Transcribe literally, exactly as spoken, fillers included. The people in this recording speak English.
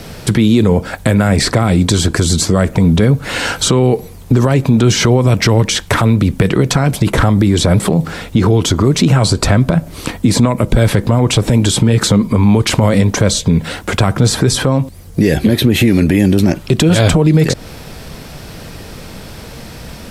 to be, you know, a nice guy. He does it because it's the right thing to do. So the writing does show that George can be bitter at times, and he can be resentful. He holds a grudge. He has a temper. He's not a perfect man, which I think just makes him a much more interesting protagonist for this film. Yeah, makes him a human being, doesn't it? It does. Yeah. Totally makes... Yeah.